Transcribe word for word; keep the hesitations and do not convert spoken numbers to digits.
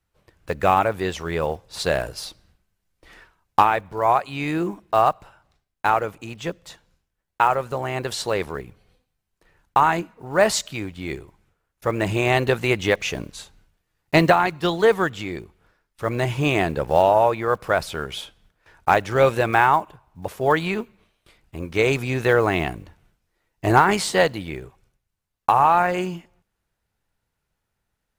The God of Israel says, I brought you up out of Egypt, out of the land of slavery. I rescued you from the hand of the Egyptians, and I delivered you from the hand of all your oppressors. I drove them out before you and gave you their land. And I said to you, I